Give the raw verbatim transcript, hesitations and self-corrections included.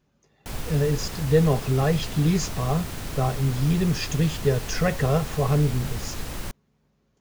Er ist dennoch leicht lesbar, da in jedem Strich der Tracker vorhanden ist.